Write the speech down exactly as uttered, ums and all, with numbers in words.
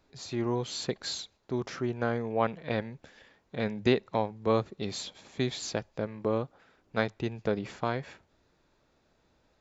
Zero six two three nine one M and date of birth is fifth September nineteen thirty five.